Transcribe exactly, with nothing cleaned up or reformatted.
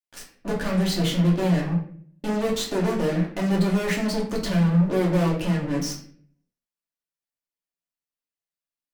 The conversation began, in which the weather and the diversions of the town were well canvassed.